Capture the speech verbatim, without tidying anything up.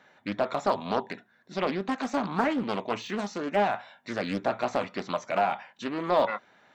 豊かさを持ってる。その豊かさマインドのこの周波数が、実は豊かさを引き寄せますから、自分の